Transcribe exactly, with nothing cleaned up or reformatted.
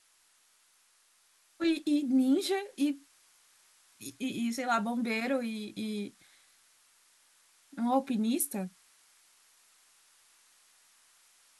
E, e ninja e, e, e, sei lá, bombeiro e, e um alpinista?